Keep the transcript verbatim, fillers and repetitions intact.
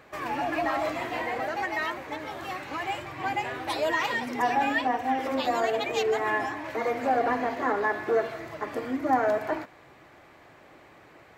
Đã đến giờ ban giám khảo làm việc, chúng giờ tất